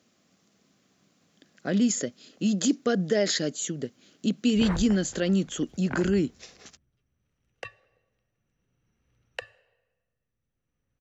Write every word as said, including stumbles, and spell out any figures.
Алиса, иди подальше отсюда и перейди на страницу игры.